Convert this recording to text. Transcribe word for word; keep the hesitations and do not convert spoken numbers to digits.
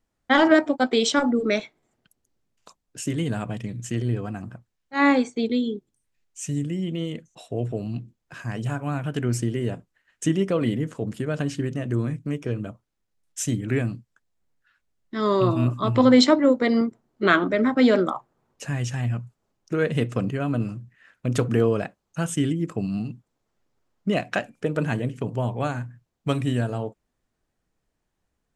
แล้วแล้วปกติชอบดูไหมซีรีส์เหรอครับหมายถึงซีรีส์หรือว่าหนังครับได้ซีรีส์ซีรีส์นี่โหผมหายากมากถ้าจะดูซีรีส์อะซีรีส์เกาหลีนี่ผมคิดว่าทั้งชีวิตเนี่ยดูไม่ไม่เกินแบบสี่เรื่องอ๋ออือฮึอ๋ออือฮึปกติชอบดูเป็นหนังเป็นภาพยนตร์เหรอใช่ใช่ครับด้วยเหตุผลที่ว่ามันมันจบเร็วแหละถ้าซีรีส์ผมเนี่ยก็เป็นปัญหาอย่างที่ผมบอกว่าบางทีอะเรา